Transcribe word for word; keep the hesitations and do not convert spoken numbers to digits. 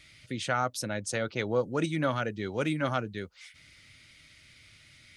shops and I'd say, okay, what, what do you know how to do? What do you know how to do?